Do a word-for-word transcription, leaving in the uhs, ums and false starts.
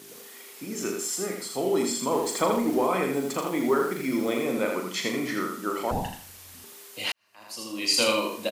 He's at six. Holy smokes. Tell me why, and then tell me where could he land that would change your, your heart. Yeah, absolutely. So